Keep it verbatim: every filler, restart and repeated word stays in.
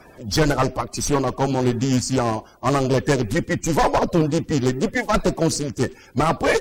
general practitioner, comme on le dit ici en, en Angleterre, D P, tu vas voir ton D P, le D P va te consulter. Mais après,